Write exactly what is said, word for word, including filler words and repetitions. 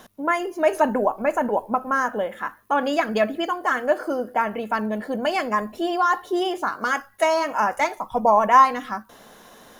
ไม่ไม่สะดวกไม่สะดวกมากๆเลยค่ะตอนนี้อย่างเดียวที่พี่ต้องการก็คือการรีฟันเงินคืนไม่อย่างนั้นพี่ว่าพี่สามารถแจ้งเอ่อแจ้งสคบได้นะคะ